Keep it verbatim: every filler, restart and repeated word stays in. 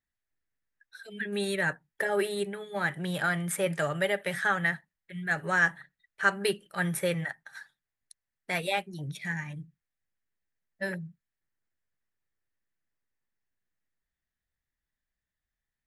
คือมันมีแบบเก้าอี้นวดมีออนเซ็นแต่ว่าไม่ได้ไปเข้านะเป็นแบบว่าพับบิกออนเซ็นอะแต่แยกหญิงชายเออ